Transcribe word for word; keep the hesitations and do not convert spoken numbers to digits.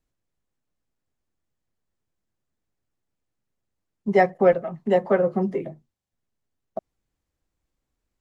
De acuerdo, de acuerdo contigo.